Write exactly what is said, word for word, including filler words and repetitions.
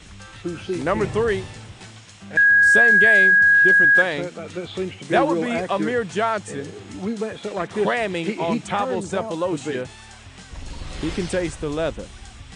Number three, same game, different thing. That, that, that seems to be that would be accurate. Amir Johnson we like this. cramming he, on he Thabo Sefolosha. He can taste the leather.